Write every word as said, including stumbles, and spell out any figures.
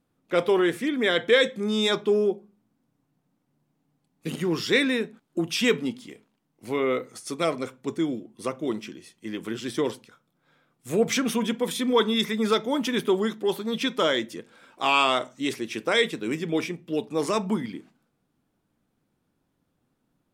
которой в фильме опять нету. Неужели учебники в сценарных ПТУ закончились? Или в режиссерских? В общем, судя по всему, они, если не закончились, то вы их просто не читаете. А если читаете, то, видимо, очень плотно забыли.